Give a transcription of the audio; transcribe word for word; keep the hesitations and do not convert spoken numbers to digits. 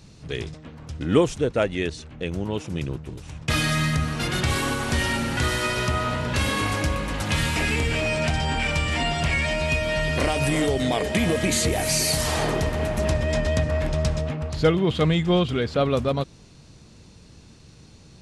Los detalles en unos minutos. Radio Martí Noticias. Saludos amigos, les habla Damas.